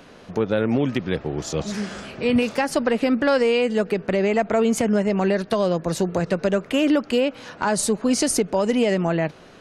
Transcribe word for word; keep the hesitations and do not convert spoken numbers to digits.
Puede tener múltiples usos. En el caso, por ejemplo, de lo que prevé la provincia, no es demoler todo, por supuesto, pero ¿qué es lo que a su juicio se podría demoler?